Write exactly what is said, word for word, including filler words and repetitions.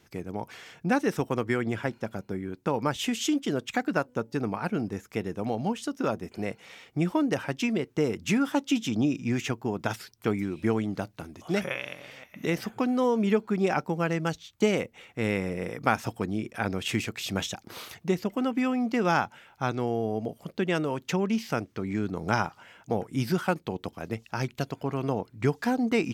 けれども、なぜそこの病院に入ったかというと、まあ、出身地の近くだったっていうのもあるんですけれども、もう一つはですね、日本で初めてじゅうはちじに夕食を出すという病院だったんですね。でそこの魅力に憧れまして、えーまあ、そこにあの就職しました。でそこの病院ではあのもう本当にあの調理師さんというのがもう伊豆半島とかね、ああいったところの旅館で